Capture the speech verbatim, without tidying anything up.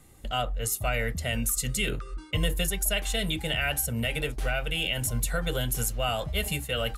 up as fire tends to do. In the physics section, you can add some negative gravity and some turbulence as well if you feel like